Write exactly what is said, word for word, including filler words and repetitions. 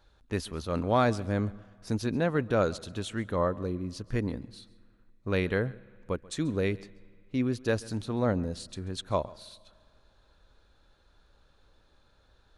This was unwise of him, since it never does to disregard ladies' opinions. Later, but too late, he was destined to learn this to his cost.